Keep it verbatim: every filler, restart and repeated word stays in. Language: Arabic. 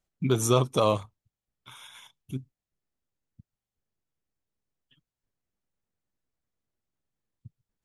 بالظبط اه.